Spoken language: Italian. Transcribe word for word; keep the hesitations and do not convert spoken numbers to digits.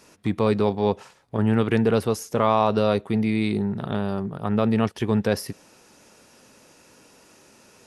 Qui poi dopo ognuno prende la sua strada e quindi eh, andando in altri contesti